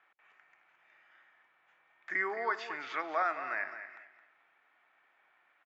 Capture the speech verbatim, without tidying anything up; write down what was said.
Ты очень желанная.